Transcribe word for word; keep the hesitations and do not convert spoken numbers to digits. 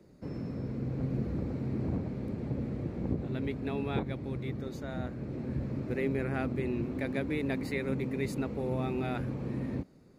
Malamig na umaga po dito sa Bremerhaven. Kagabi nag zero degrees na po ang uh,